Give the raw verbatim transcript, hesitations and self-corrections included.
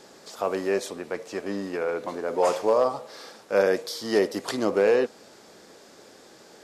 qui travaillait sur des bactéries dans des laboratoires, qui a été prix Nobel.